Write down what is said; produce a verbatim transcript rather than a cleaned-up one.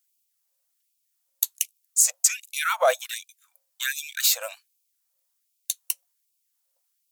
sittin in raba gida biyu ya zama ashirin.